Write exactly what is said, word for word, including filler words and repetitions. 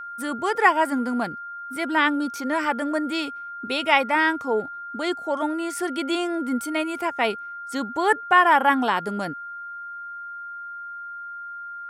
जोबोद रागा जोंदोंमोन जेब्ला आं मिथिनो हादोंमोन दि बे गाइडा आंखौ बै खरंनि सोरगिदिं दिन्थिनायनि थाखाय जोबोद बारा रां लादोंमोन।